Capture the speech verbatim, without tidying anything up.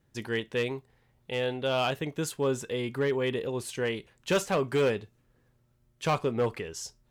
is a great thing. And uh, I think this was a great way to illustrate just how good chocolate milk is.